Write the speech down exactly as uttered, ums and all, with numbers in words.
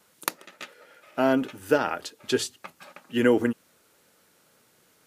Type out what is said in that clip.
And that just, you know, when